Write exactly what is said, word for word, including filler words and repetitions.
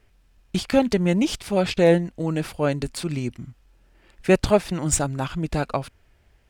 Ich könnte mir nicht vorstellen, ohne Freunde zu leben. Wir treffen uns am Nachmittag auf